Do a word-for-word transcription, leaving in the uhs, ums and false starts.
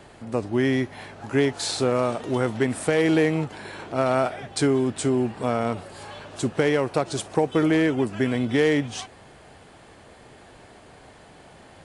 That we Greeks uh, we have been failing uh, to to uh, to pay our taxes properly. We've been engaged